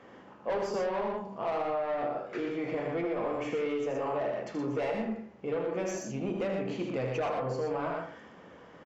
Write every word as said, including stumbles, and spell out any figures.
Also, uh, if you can bring your own trays and all that to them, you know, because you need them to keep their job also, ma.